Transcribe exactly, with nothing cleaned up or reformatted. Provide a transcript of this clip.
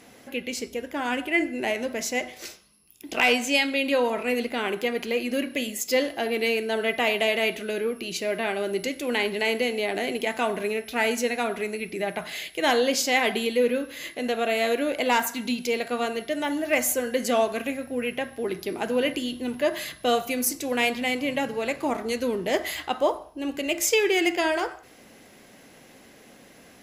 കിട്ടി. ശരിക്കും അത് കാണിക്കണുണ്ടായിരുന്നു, പക്ഷേ ട്രൈ ചെയ്യാൻ വേണ്ടി ഓർഡർ ഇതിൽ കാണിക്കാൻ പറ്റില്ല. ഇതൊരു പേസ്റ്റൽ അങ്ങനെ നമ്മുടെ ടൈഡൈഡ് ആയിട്ടുള്ളൊരു ടീഷർട്ടാണ് വന്നിട്ട് ടു നയൻറ്റി നയൻ്റെ തന്നെയാണ്. എനിക്ക് ആ കൗണ്ടറിങ്ങിന് ട്രൈ ചെയ്യുന്ന കൗണ്ടറിൽ നിന്ന് കിട്ടിയതാട്ടോ. എനിക്ക് നല്ല ഇഷ്ടമായി. അടിയിൽ ഒരു എന്താ പറയുക ഒരു എലാസ്റ്റിക് ഡീറ്റെയിലൊക്കെ വന്നിട്ട് നല്ല രസമുണ്ട്. ജോഗറിനൊക്കെ കൂടിയിട്ട് പൊളിക്കും. അതുപോലെ ടീ നമുക്ക് പെർഫ്യൂംസ് ടു നയൻറ്റി നയൻ്റെ ഉണ്ട്, അതുപോലെ കുറഞ്ഞതും ഉണ്ട്. അപ്പോൾ നമുക്ക് നെക്സ്റ്റ് വീഡിയോയിൽ കാണാം.